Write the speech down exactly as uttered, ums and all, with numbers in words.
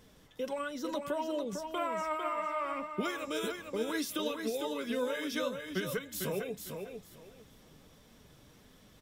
It lies in the prawls. Ah! Wait a minute. Wait a minute. Are we still at war with Eurasia? You think so?